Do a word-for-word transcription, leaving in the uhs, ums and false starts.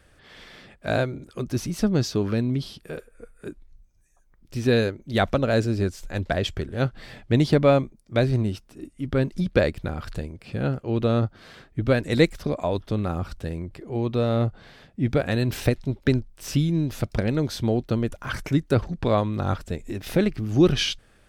Ähm, und das ist einmal so, wenn mich äh, diese Japanreise ist jetzt ein Beispiel, ja. Wenn ich aber, weiß ich nicht, über ein E-Bike nachdenke, ja, oder über ein Elektroauto nachdenke oder über einen fetten Benzinverbrennungsmotor mit acht Liter Hubraum nachdenke, völlig wurscht.